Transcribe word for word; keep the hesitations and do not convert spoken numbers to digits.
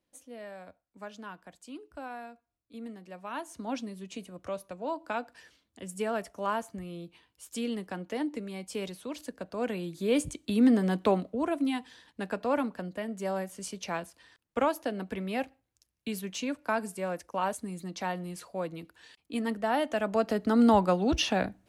Если важна картинка именно для вас, можно изучить вопрос того, как сделать классный, стильный контент, имея те ресурсы, которые есть именно на том уровне, на котором контент делается сейчас. Просто, например, изучив, как сделать классный изначальный исходник. Иногда это работает намного лучше,